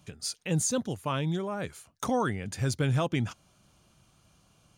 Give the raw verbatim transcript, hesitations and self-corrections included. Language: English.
and simplifying your life. Corient has been helping